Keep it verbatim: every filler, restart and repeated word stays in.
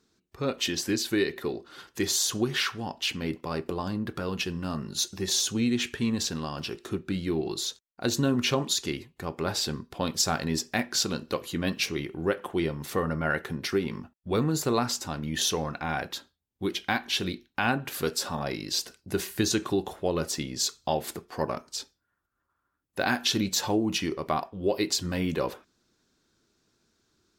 Purchase this vehicle, this Swish watch made by blind Belgian nuns, this Swedish penis enlarger could be yours. As Noam Chomsky, God bless him, points out in his excellent documentary Requiem for an American Dream, when was the last time you saw an ad which actually advertised the physical qualities of the product? That actually told you about what it's made of,